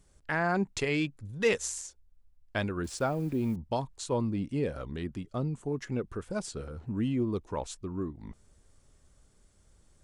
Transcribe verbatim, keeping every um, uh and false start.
And take this!" And a resounding box on the ear made the unfortunate professor reel across the room.